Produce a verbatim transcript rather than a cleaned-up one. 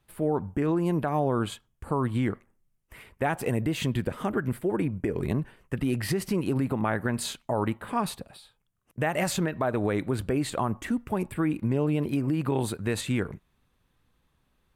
four billion dollars per year. That's in addition to the one hundred forty billion dollars that the existing illegal migrants already cost us. That estimate, by the way, was based on two point three million illegals this year.